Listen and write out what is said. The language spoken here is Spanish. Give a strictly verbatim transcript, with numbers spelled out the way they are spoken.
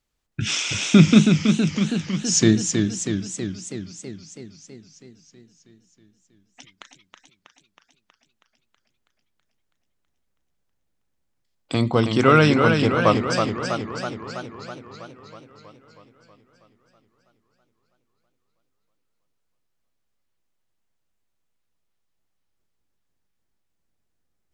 Sí, sí, sí, sí, sí, sí, sí, sí, sí, sí, sí, sí, sí, sí. En En cualquier hora y en cualquier hora y en cualquier cualquier parte. parte.